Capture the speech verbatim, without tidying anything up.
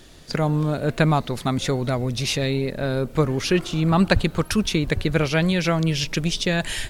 Którą tematów nam się udało dzisiaj poruszyć i mam takie poczucie i takie wrażenie, że oni rzeczywiście